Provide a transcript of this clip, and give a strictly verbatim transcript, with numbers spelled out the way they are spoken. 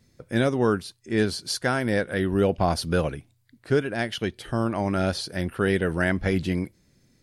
In other words, is Skynet a real possibility? Could it actually turn on us and create a rampaging